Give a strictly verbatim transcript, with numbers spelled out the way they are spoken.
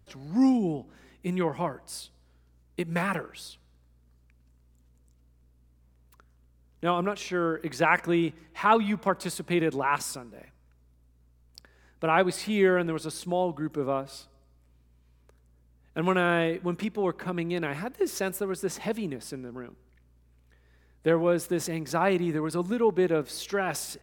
rule in your hearts. It matters. Now, I'm not sure exactly how you participated last Sunday, but I was here and there was a small group of us. And when I when people were coming in, I had this sense there was this heaviness in the room. There was this anxiety, there was a little bit of stress